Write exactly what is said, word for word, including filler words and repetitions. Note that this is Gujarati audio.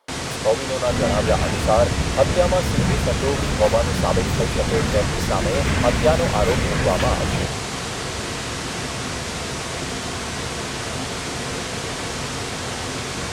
નોમિનોના જણાવ્યા અનુસાર હત્યામાં સીધી સંડોવણી હોવાનું સાબિત થઈ શકે તેમની સામે હત્યાનો આરોપ મૂકવામાં આવશે.